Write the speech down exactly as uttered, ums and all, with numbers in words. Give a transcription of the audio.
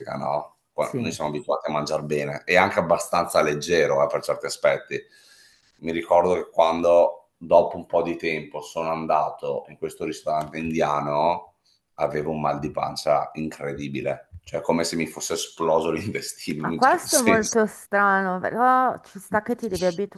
no? Sì. Noi siamo abituati a mangiare bene e anche abbastanza leggero eh, per certi aspetti. Mi ricordo che quando dopo un po' di tempo sono andato in questo ristorante indiano avevo un mal di pancia incredibile, cioè come se mi fosse esploso l'intestino. Ma questo è molto strano, però ci sta che ti devi abituare